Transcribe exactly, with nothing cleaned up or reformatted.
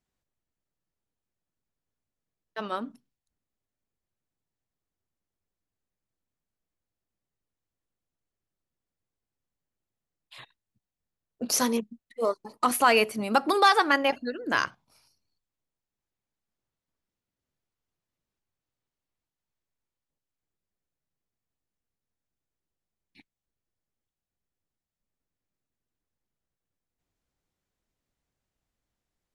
Tamam. Üç saniye bitiyor. Asla getirmeyeyim. Bak bunu bazen ben de yapıyorum da.